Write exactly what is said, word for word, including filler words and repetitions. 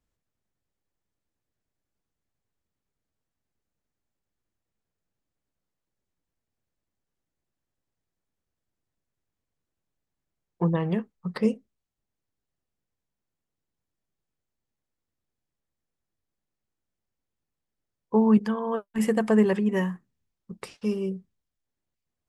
Un año, ok. Uy, no, esa etapa de la vida. Ok.